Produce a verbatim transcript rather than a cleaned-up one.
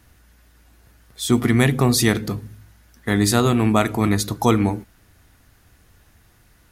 Su primer concierto, realizado en un barco en Estocolmo.